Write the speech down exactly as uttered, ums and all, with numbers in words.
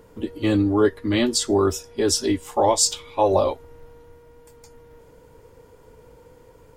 in Rick Mansworth has a frost hollow.